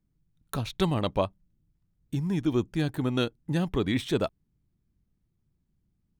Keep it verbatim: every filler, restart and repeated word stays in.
കഷ്ടമാണപ്പാ! ഇന്ന് ഇത് വൃത്തിയാക്കുമെന്ന് ഞാൻ പ്രതീക്ഷിച്ചതാ.